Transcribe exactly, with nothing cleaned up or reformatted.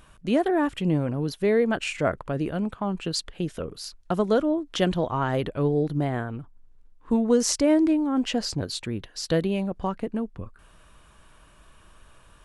The other afternoon I was very much struck by the unconscious pathos of a little, gentle-eyed old man who was standing on Chestnut Street studying a pocket notebook.